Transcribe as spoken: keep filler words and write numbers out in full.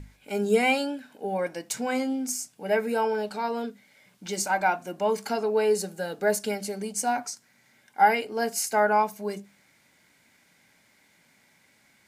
and Yang, or the twins, whatever y'all want to call them. Just, I got the both colorways of the breast cancer elite socks. Alright, let's start off with